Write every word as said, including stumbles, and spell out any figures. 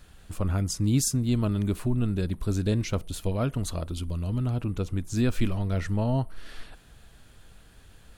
von Hans Nießen jemanden gefunden, der die Präsidentschaft des Verwaltungsrates übernommen hat und das mit sehr viel Engagement